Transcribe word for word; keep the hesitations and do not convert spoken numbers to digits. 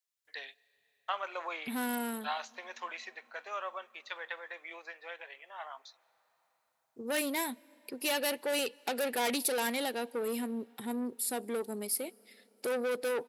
है। हाँ मतलब वही हाँ रास्ते में थोड़ी सी दिक्कत है और अपन पीछे बैठे बैठे व्यूज एंजॉय करेंगे ना आराम से। वही ना, क्योंकि अगर कोई अगर गाड़ी चलाने लगा कोई हम हम सब लोगों में से, तो वो तो